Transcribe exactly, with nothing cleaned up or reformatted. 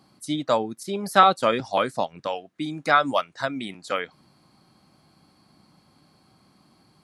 知道尖沙咀海防道邊間雲吞麵最好